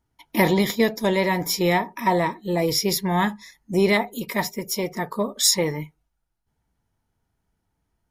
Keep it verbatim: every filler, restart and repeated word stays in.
Erlijio-tolerantzia ala laizismoa dira ikastetxeetako xede.